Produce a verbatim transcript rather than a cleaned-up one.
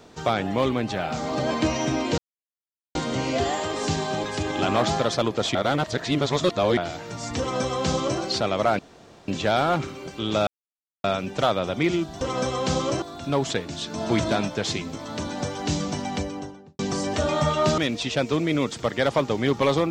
Pany, molt menjar. La nostra salutació ara ens eximes les gota oia. Celebrant ja l'entrada de mil nou-cents vuitanta-cinc. seixanta-un minuts, perquè ara falta un minut per les onze.